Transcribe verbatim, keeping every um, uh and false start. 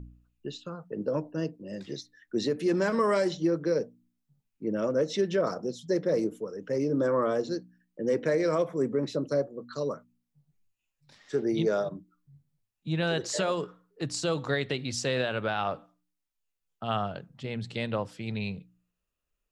Just talking. Don't think, man. Just because if you memorize, you're good. You know, that's your job. That's what they pay you for. They pay you to memorize it, and they pay you to hopefully bring some type of a color to the. You, um, you know, it's so it's so great that you say that about uh, James Gandolfini.